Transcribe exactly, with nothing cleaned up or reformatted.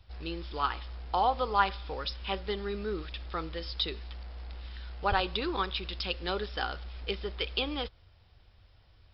means life. All the life force has been removed from this tooth. What I do want you to take notice of is that the, in this